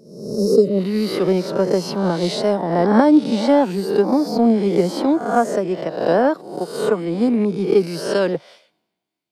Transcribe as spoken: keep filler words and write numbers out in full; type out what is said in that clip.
sur une exploitation maraîchère en Allemagne qui gère justement son irrigation grâce à des capteurs pour surveiller l'humidité du sol